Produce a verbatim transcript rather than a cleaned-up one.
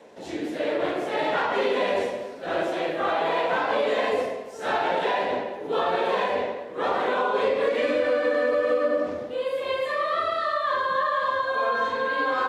Tuesday, Wednesday, happy days. Thursday, Friday, happy days. Saturday, what a day. Rock and roll week with you. This is all.